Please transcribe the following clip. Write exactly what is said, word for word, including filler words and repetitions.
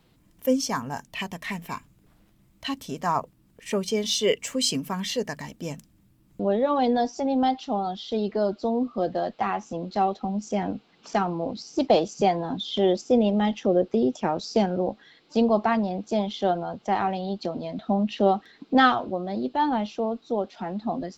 分享了他的看法。他提到，首先是出行方式的改变。我认为呢 Sydney Metro 呢是一个综合的大型交通线项目。西北线呢是 Sydney Metro 的第一条线路，经过八年建设呢，在二零一九年通车。那我们一般来说做传统的